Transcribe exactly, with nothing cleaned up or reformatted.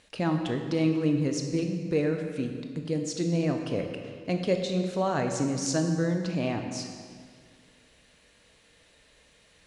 counter-dangling his big bare feet against a nail keg and catching flies in his sunburned hands.